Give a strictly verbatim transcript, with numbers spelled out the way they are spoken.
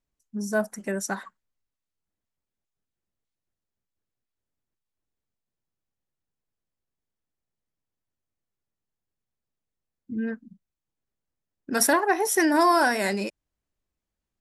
بالظبط كده صح. مم. بصراحة بحس ان هو يعني